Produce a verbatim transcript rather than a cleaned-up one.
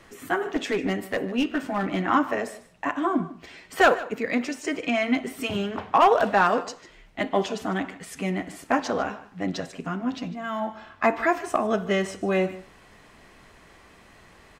some of the treatments that we perform in office at home. So if you're interested in seeing all about an ultrasonic skin spatula, then just keep on watching. Now, I preface all of this with